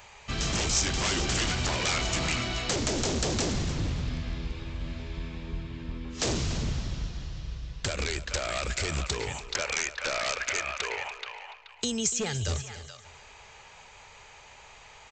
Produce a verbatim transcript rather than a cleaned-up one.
Você vai ouvir falar de mim. Carreta Argento. Carreta Argento. Iniciando.